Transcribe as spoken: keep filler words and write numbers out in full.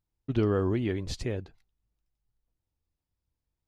to the area instead.